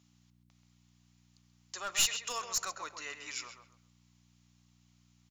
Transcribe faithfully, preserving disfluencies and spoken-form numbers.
Ты вообще тормоз какой-то, я вижу.